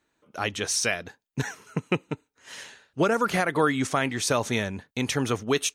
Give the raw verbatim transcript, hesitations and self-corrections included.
I just said. Whatever category you find yourself in, in terms of which